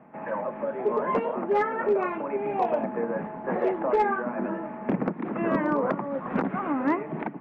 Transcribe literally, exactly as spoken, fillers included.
twenty people back there that said they saw you driving it.